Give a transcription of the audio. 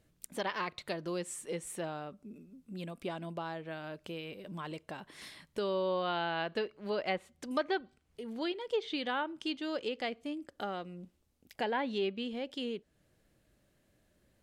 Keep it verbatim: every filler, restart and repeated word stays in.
ज़रा एक्ट कर दो इस इस यू नो पियानो बार के मालिक का। तो uh, तो वो ऐसे तो मतलब वही ना कि श्री राम की जो एक आई थिंक um, कला ये भी है कि